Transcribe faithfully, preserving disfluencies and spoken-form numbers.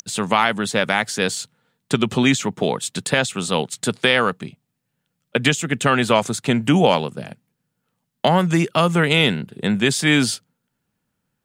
survivors have access to the police reports, to test results, to therapy. A district attorney's office can do all of that. On the other end, and this is